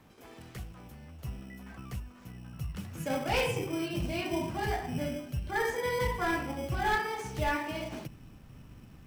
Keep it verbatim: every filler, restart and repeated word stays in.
So basically, they will put the person in the front will put on this jacket,